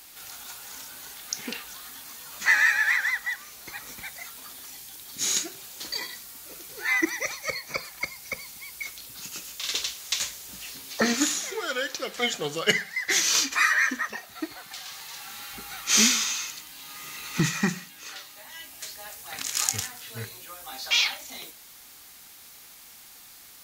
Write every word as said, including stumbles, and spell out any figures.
Mano, que peixe não sai.